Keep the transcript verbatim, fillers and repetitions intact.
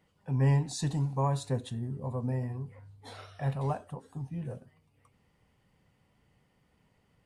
A man sitting by a statue of a man at a laptop computer.